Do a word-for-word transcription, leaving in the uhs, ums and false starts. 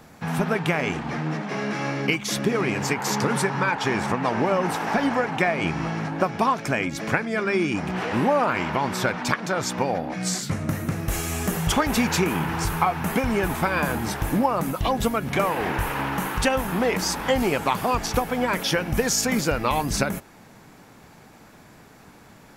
For the game. Experience exclusive matches from the world's favourite game, the Barclays Premier League, live on Setanta Sports. twenty teams, a billion fans, one ultimate goal. Don't miss any of the heart-stopping action this season on Setanta.